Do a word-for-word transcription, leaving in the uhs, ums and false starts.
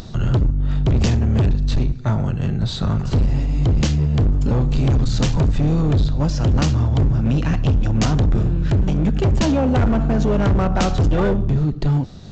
Began to meditate, I went in the sauna. Low-key, I was so confused. What's a llama? Oh, mommy, I ain't your mama, boo. And you can tell your llama friends what I'm about to do. You don't